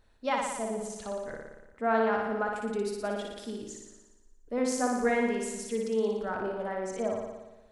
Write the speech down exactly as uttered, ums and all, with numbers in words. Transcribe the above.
Yes, said Missus Tulper, drawing out her much-reduced bunch of keys. There's some brandy Sister Dean brought me when I was ill.